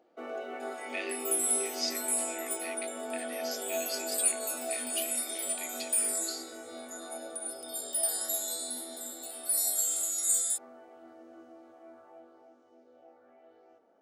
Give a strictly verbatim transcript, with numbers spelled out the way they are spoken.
his single father Nick, and his little sister Angie moved into the house.